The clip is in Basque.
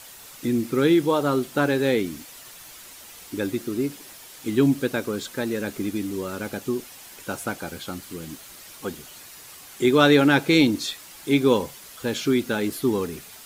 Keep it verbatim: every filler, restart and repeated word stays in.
Introibo ad altare dei. Gelditu dit, ilunpetako eskailerak iribildua harakatu eta zakar esan zuen. Oio. Igo adionak intx, igo, jesuita izu hori.